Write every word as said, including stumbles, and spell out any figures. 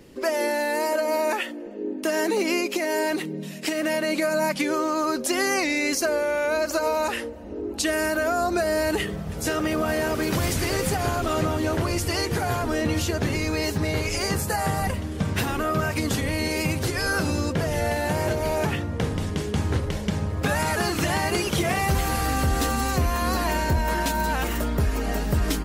better than he can, and any girl like you deserves a gentleman. Tell me why I'll be wasting time on all your wasted crime when you should be with me instead. I know I can treat you better, better than he can.